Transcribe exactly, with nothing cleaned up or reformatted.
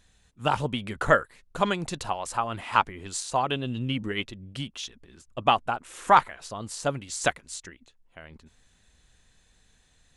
That'll be Gurk, coming to tell us how unhappy his sodden and inebriated geekship is about that fracas on seventy-second Street, Harrington.